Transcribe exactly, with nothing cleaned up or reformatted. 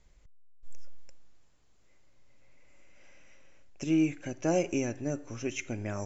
три кота и одна кошечка мяу